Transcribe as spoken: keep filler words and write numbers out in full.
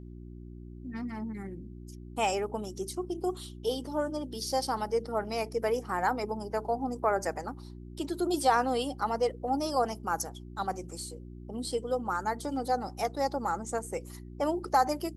হুম হুম হুম। হ্যাঁ, এরকমই কিছু, কিন্তু এই ধরনের বিশ্বাস আমাদের ধর্মে একেবারেই হারাম এবং এটা কখনোই করা যাবে না। কিন্তু তুমি জানোই আমাদের অনেক অনেক মাজার আমাদের দেশে, এবং সেগুলো মানার জন্য জানো এত এত মানুষ আছে, এবং তাদেরকে